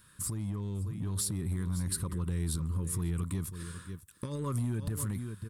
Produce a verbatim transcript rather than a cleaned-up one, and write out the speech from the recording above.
Hopefully you'll you'll see it here in the next couple of days, and hopefully it'll give all of you a different